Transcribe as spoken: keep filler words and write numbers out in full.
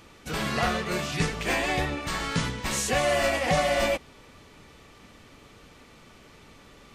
The loud as you can say hey.